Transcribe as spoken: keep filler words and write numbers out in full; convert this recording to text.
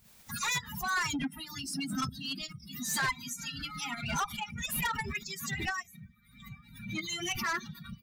And find the pre-list is located inside the stadium area. Okay, please come and register, guys. อย่าลืมนะคะ